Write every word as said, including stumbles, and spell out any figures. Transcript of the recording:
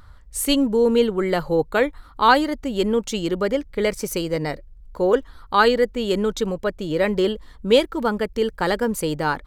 சிங்பூமில் உள்ள ஹோக்கள் ஆயிரத்து எண்ணூற்றி இருபதில் கிளர்ச்சி செய்தனர், கோல் ஆயிரத்து எண்ணூற்றி முப்பத்தி இரண்டில் மேற்கு வங்கத்தில் கலகம் செய்தார்.